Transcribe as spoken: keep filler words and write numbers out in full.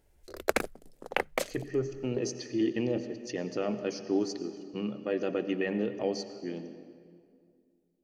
Kipplüften ist viel ineffizienter als Stoßlüften, weil dabei die Wände auskühlen.